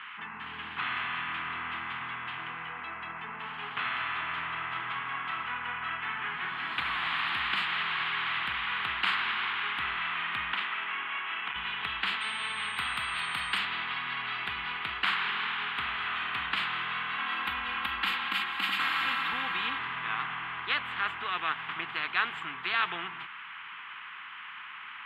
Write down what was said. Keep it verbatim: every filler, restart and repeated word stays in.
Jetzt hast du aber mit der ganzen Werbung